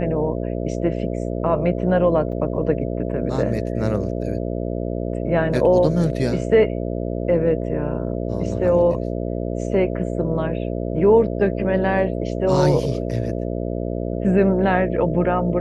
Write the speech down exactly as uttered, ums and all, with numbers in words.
Hani o işte fix Aa, Metin Arolat, bak o da gitti tabii Ha de. Metin Arolat, evet. Yani Evet, o da o mı öldü ya? işte evet ya Allah işte rahmet o eylesin. şey kısımlar, yoğurt dökmeler, işte Ay, o evet. çizimler, o buram